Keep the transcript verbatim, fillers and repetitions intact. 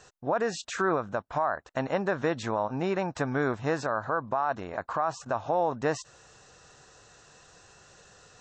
What is true of the part, an individual needing to move his or her body across the whole distance